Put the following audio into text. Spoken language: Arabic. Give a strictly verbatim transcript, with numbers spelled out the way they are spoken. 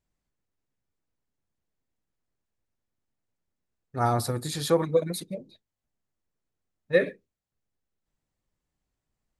ما سافرتيش الشغل بره مصر خالص؟ ايه؟